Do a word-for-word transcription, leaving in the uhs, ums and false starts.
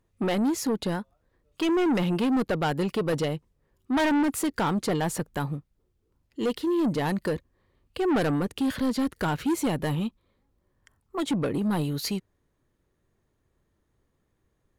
میں نے سوچا کہ میں مہنگے متبادل کے بجائے مرمت سے کام چلا سکتا ہوں، لیکن یہ جان کر کہ مرمت کے اخراجات کافی زیادہ ہیں، مجھے بڑی مایوسی